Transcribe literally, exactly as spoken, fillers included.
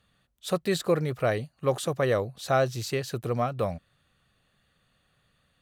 छत्तीसगढ़निफ्राय लोकसभायाव सा जिसे सोद्रोमा दं।